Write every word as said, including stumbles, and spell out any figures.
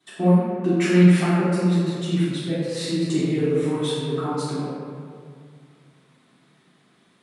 Or the trained faculties of the Chief Inspector seeks to hear the voice of the constable.